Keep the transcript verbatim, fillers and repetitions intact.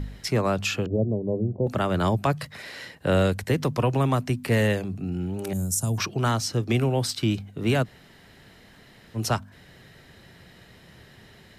Vysielač žiadnou novinkou, práve naopak. K tejto problematike sa už u nás v minulosti vyjadril